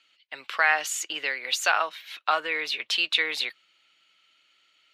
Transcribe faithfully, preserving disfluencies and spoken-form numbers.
impress either yourself, others, your teachers, your